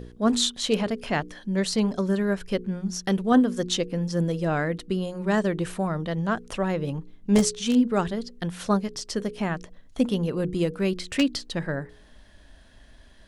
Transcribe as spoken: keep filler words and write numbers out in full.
Once she had a cat nursing a litter of kittens, and one of the chickens in the yard being rather deformed and not thriving, Miss G brought it and flung it to the cat, thinking it would be a great treat to her.